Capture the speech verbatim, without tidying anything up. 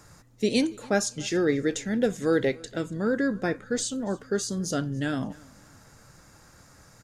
The inquest jury returned a verdict of murder by person or persons unknown.